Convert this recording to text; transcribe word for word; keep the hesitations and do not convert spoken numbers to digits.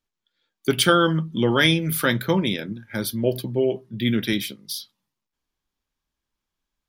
The term Lorraine Franconian has multiple denotations.